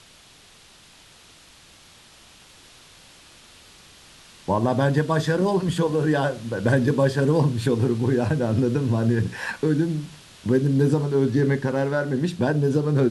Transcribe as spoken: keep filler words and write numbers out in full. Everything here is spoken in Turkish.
Valla bence başarı olmuş olur ya. Bence başarı olmuş olur bu, yani anladın mı? Hani ölüm benim ne zaman öleceğime karar vermemiş. Ben ne zaman